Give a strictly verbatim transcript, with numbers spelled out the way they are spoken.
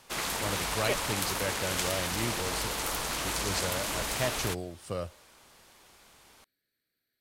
one of the great things about going to A and U was that it was a, a catch-all for